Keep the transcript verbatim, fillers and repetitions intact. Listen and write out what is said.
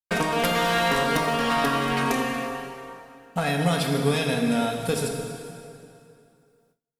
Hi, I'm Roger McGuinn, and uh, this is